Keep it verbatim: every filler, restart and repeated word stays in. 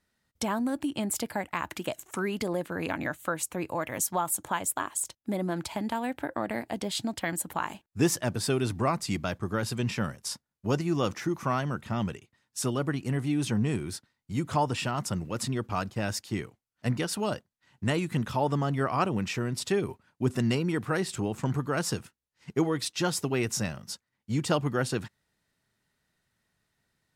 Download the Instacart app to get free delivery on your first three orders while supplies last. Minimum ten dollars per order. Additional terms apply. This episode is brought to you by Progressive Insurance. Whether you love true crime or comedy, celebrity interviews or news, you call the shots on what's in your podcast queue. And guess what? Now you can call them on your auto insurance too with the Name Your Price tool from Progressive. It works just the way it sounds. You tell Progressive